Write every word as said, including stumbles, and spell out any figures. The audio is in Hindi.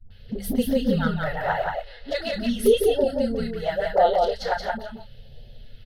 इस्तीफे की मांग कर रहा है क्योंकि बीसी से होते हुए भी अगर कॉलेज के छात्र